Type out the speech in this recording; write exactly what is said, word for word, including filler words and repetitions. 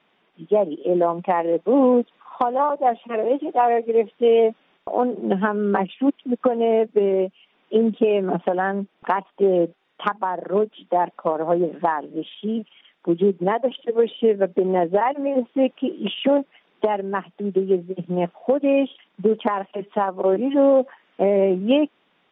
دیگری اعلام کرده بود، حالا در شرایطی قرار گرفته اون هم مشروط میکنه به اینکه مثلا قصد تبرج در کارهای ورزشی وجود نداشته باشه و به نظر میرسه که ایشون در محدوده ذهن خودش دوچرخه سواری رو یک